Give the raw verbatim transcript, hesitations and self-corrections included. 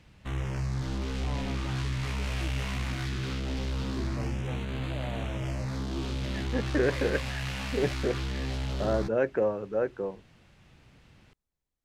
Ah, d'accord, d'accord.